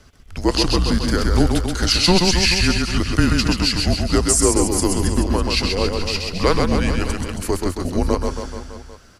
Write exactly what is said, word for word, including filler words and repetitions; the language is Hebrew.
דווח שמלווה טענות קשות שיש כלפי רשתות השיווק גם שר האוצר ליברמן שראה את כולנו נניח בתקופת הקורונה